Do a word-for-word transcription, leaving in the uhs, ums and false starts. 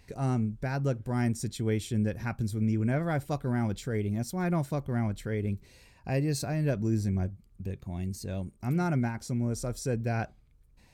um, bad luck Brian situation that happens with me whenever I fuck around with trading. That's why I don't fuck around with trading. I just, I end up losing my Bitcoin. So I'm not a maximalist. I've said that.